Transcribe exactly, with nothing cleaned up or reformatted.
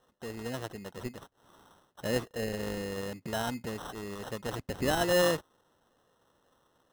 te dirás así necesitas. ¿Sabes? Eh, en plan, pues, eh, centros especiales,